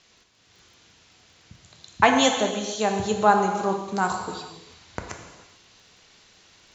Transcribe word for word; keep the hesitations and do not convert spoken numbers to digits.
а нет обезьян ебаный в рот нахуй